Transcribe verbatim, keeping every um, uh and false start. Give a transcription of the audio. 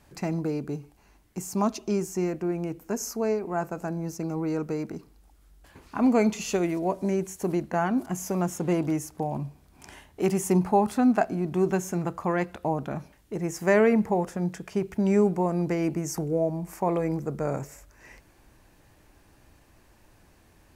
ten baby. It's much easier doing it this way rather than using a real baby. I'm going to show you what needs to be done as soon as the baby is born. It is important that you do this in the correct order. It is very important to keep newborn babies warm following the birth.